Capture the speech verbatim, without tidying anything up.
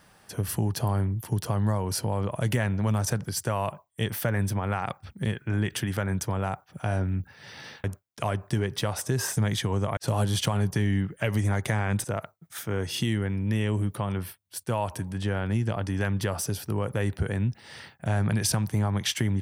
to a full-time full-time role. So I, again, when I said at the start, it fell into my lap. It literally fell into my lap. Um, I, I do it justice to make sure that I, so I'm just trying to do everything I can to that for Hugh and Neil, who kind of started the journey, that I do them justice for the work they put in. Um, and it's something I'm extremely